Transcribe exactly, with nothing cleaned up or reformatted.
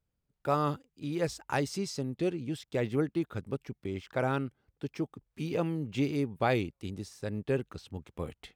کانٛہہ E S I C centre یُس casualty خدمت چھُ پیش کران تہٕ چھُکھ P M J A Y تِہنٛدِ سینٹر قٕسمٕک پٲٹھۍ؟